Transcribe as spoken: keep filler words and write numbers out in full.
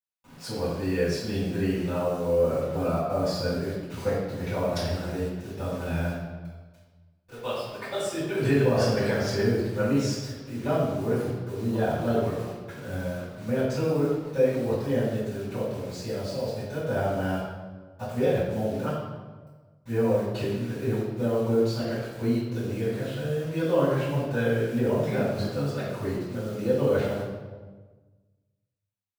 så att vi är svindrivna och bara öser ut projekt och vi klarar henne dit, utan eh, det är bara som det kan se ut. Det är bara som det kan se ut. Men visst, ibland går det fort och jävlar går det fort. Eh, men jag tror det är återigen lite vi pratade om i senaste avsnittet, det här med att vi är rätt många. Vi har kul ihop när man går ut och snackar skit. En del kanske, en del dagar kanske man inte blir av till att sitta och snacka skit, men en del dagar så